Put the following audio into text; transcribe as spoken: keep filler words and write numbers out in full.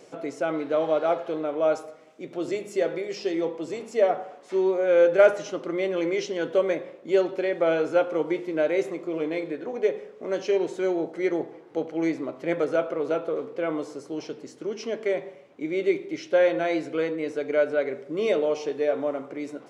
Znate i sami da ova aktualna vlast i pozicija bivše i opozicija su e, drastično promijenili mišljenje o tome jel treba zapravo biti na Resniku ili negdje drugdje, u načelu sve u okviru populizma. Treba zapravo, zato trebamo saslušati stručnjake i vidjeti šta je najizglednije za grad Zagreb. Nije loša ideja, moram priznati,